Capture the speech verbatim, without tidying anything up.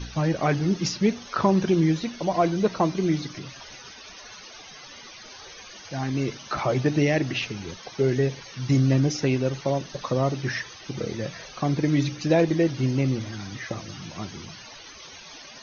Hayır, albümün ismi Country Music ama albümde Country Music yok. Yani kayda değer bir şey yok. Böyle dinleme sayıları falan o kadar düşüktü böyle. Country müzikçiler bile dinlemiyor yani şu an albümü.